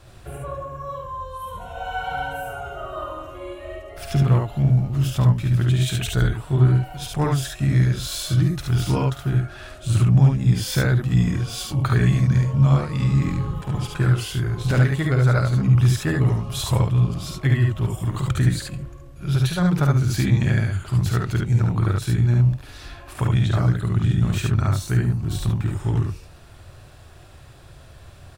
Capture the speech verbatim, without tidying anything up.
W tym roku wystąpi dwadzieścia cztery chóry z Polski, z Litwy, z Łotwy, z Rumunii, z Serbii, z Ukrainy, no i po raz pierwszy z dalekiego zarazem i bliskiego wschodu, z Egiptu, chór koptyjski. Zaczynamy tradycyjnie koncertem inauguracyjnym. W poniedziałek o godzinie osiemnastej wystąpi chór